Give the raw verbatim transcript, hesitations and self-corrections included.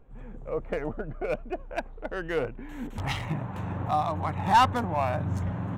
Okay, we're good. We're good. uh, what happened was,